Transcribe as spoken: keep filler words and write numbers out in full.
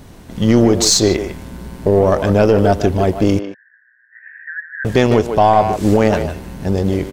you would see. Or another method might be, been with Bob when, and then you